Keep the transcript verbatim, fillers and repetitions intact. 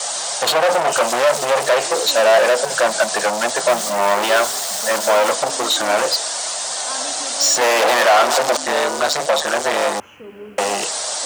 Eso era como que muy, muy arcaico, o sea, era, era como que anteriormente cuando no había eh, modelos computacionales, se generaban como que unas situaciones de, de